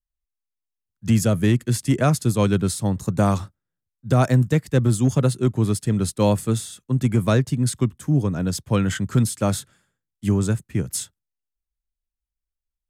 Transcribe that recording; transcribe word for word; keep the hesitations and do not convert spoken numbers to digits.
Dieser Weg ist die erste Säule des Centre d'Art. Da entdeckt der Besucher das Ökosystem des Dorfes und die gewaltigen Skulpturen eines polnischen Künstlers, Józef Pirc.